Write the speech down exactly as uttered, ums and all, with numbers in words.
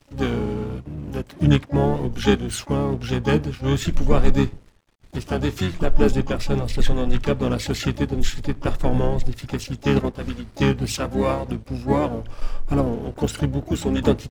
de, d'être uniquement objet de soins, objet d'aide. Je veux aussi pouvoir aider. Et c'est un défi, la place des personnes en situation de handicap dans la société, dans une société de performance, d'efficacité, de rentabilité, de savoir, de pouvoir. On, voilà, on construit beaucoup son identité.